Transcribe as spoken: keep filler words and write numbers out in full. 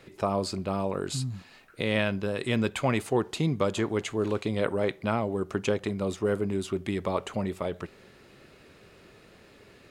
thousand dollars. Mm. And uh, in the twenty fourteen budget, which we're looking at right now, we're projecting those revenues would be about twenty-five percent.